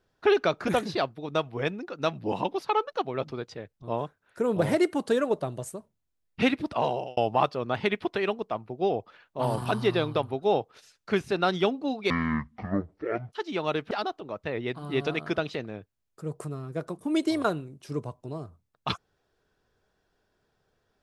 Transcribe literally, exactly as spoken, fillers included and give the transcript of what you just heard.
그러니까 그 당시 안 보고 난 뭐 했는가, 난 뭐 하고 살았는가 몰라 도대체. 어. 어? 그럼 뭐 어. 해리포터 이런 것도 안 봤어? 해리포터, 어, 맞아. 나 해리포터 이런 것도 안 보고, 어, 반지의 제왕도 안 아, 보고, 글쎄, 난 영국의 판타지 영화를 보지 않았던 것 같아. 예, 예전에 그 아, 당시에는. 그렇구나. 약간 어. 코미디만 주로 봤구나.